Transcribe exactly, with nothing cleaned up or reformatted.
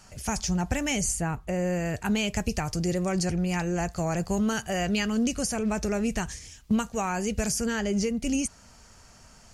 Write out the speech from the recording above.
Faccio una premessa, eh, a me è capitato di rivolgermi al Corecom, eh, mi hanno non dico salvato la vita, ma quasi, personale gentilissimo.